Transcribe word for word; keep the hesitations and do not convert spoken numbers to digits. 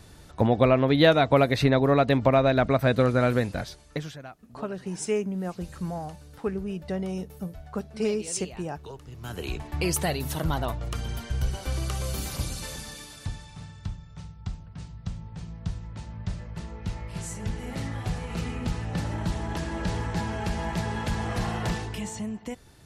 Como con la novillada con la que se inauguró la temporada en la Plaza de Toros de las Ventas. Eso será coloriser numériquement pour lui donner un côté sepia. Cope Madrid. Estar informado.